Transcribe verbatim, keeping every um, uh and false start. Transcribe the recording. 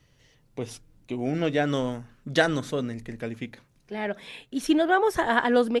pues que uno ya no, ya no son el que califica. Claro. Y si nos vamos a, a los